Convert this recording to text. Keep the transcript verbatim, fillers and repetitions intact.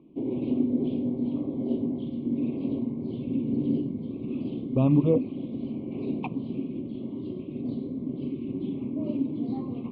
Ben buraya